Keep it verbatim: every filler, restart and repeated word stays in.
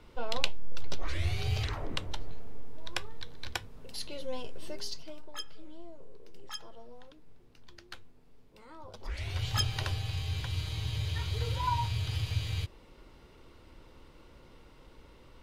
So, excuse me, fixed cable, can you leave that alone? Now it's attached.